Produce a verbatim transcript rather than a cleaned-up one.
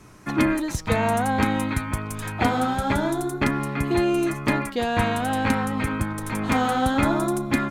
through the sky. Ah, he's the guy.